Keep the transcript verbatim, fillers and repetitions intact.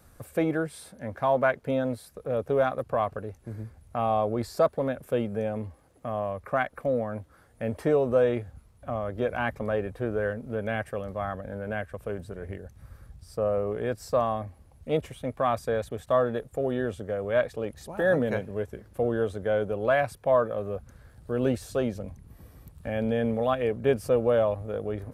feeders and callback pens uh, throughout the property. Mm-hmm. uh, we supplement feed them uh, cracked corn until they uh, get acclimated to their, their natural environment and the natural foods that are here. So it's uh, interesting process. We started it four years ago. We actually experimented wow, okay. with it four years ago, the last part of the release season. And then it did so well that we